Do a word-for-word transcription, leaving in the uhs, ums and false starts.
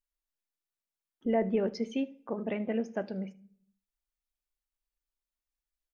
La diocesi comprende lo stato messicano.